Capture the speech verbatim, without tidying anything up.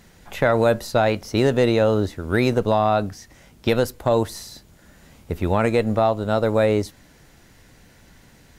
To our website, see the videos, read the blogs, give us posts. If you want to get involved in other ways,